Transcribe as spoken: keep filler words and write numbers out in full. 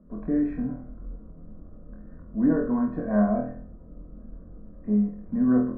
application, we are going to add a new